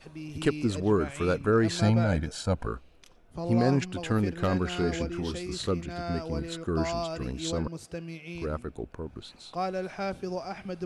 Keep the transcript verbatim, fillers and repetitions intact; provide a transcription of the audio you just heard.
He kept his word, for that very same night at supper, he managed to turn the conversation towards the subject of making excursions during summer for graphical purposes.